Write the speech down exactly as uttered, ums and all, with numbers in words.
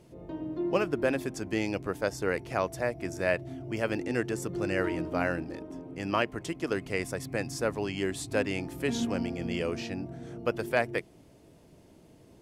One of the benefits of being a professor at Caltech is that we have an interdisciplinary environment. In my particular case, I spent several years studying fish swimming in the ocean, but the fact that